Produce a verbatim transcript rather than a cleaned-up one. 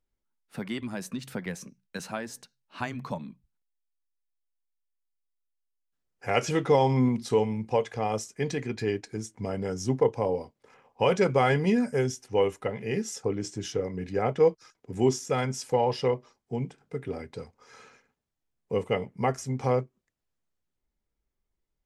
Vergeben heißt nicht vergessen. Es heißt heimkommen. Herzlich willkommen zum Podcast Integrität ist meine Superpower. Heute bei mir ist Wolfgang Ees, holistischer Mediator, Bewusstseinsforscher und Begleiter. Wolfgang, magst du ein paar